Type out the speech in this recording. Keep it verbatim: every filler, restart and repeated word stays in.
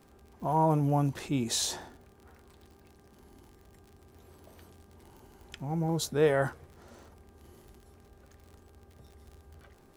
all in one piece. Almost there.